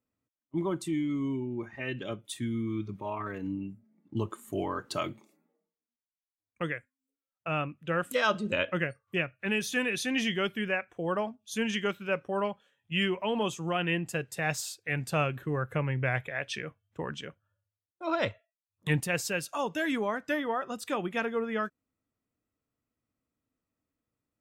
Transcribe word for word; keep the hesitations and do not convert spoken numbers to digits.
I'm going to head up to the bar and look for Tug. Okay. Um, Durf? Yeah, I'll do that. Okay, yeah. And as soon, as soon as you go through that portal, as soon as you go through that portal, you almost run into Tess and Tug, who are coming back at you, towards you. Oh, hey. And Tess says, oh, there you are. There you are. Let's go. We got to go to the arcade.